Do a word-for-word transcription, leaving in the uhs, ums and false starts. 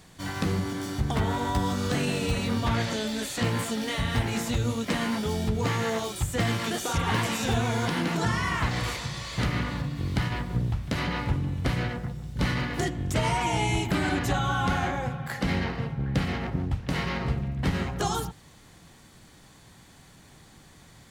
Only Martha and the Cincinnati Zoo, then the world said goodbye to her. Black. The day grew dark. Those